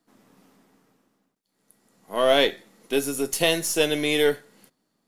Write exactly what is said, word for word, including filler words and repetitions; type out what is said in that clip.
Alright, this is a ten centimeter